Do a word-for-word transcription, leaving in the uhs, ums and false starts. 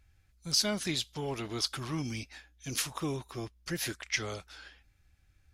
The southeast border with Kurume in Fukuoka Prefecture.